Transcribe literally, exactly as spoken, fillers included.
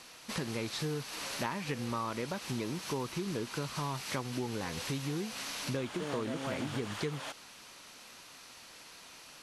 Thần ngày xưa đã rình mò để bắt những cô thiếu nữ cơ ho trong buôn làng phía dưới, nơi chúng tôi lúc nãy dừng chân.